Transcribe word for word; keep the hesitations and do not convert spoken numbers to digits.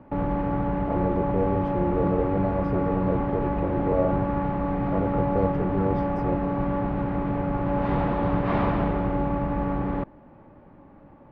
amaze kuba benshi mu Rwanda babona amasezerano yo kwereka mu Rwanda ariko atacu byashyitse